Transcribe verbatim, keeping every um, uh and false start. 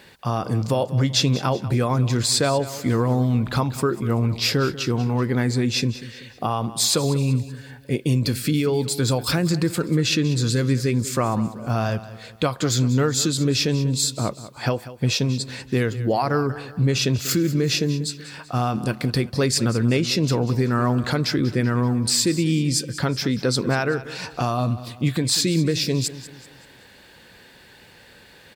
uh, involve reaching out beyond yourself, your own comfort, your own church, your own organization, um, sowing into fields. There's all kinds of different missions. There's everything from uh, doctors and nurses missions, uh, health missions. There's water mission, food missions um, that can take place in other nations or within our own country, within our own cities, a country, doesn't matter. Um, you can see missions